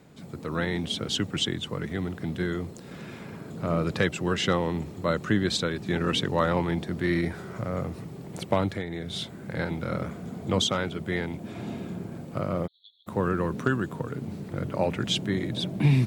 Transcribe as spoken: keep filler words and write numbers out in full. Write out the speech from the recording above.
That the range uh, supersedes what a human can do. Uh, the tapes were shown by a previous study at the University of Wyoming to be uh, spontaneous and uh, no signs of being uh, recorded or pre-recorded at altered speeds.